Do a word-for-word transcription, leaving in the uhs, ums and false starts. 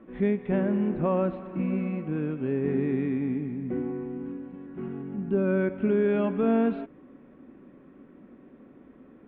Gekend hast iedereen de kleur bestaat.